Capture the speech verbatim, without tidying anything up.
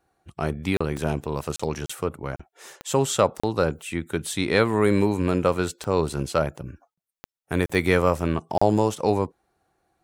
ideal example of a soldier's footwear, so supple that you could see every movement of his toes inside them. And if they gave off an almost over